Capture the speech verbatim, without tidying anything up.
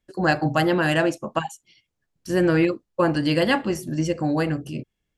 como de acompáñame a ver a mis papás. Entonces el novio cuando llega allá, pues dice como, bueno, que